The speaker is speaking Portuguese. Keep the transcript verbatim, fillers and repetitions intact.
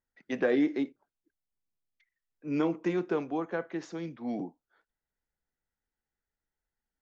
E daí e... não tem o tambor, cara, porque eles são em duo.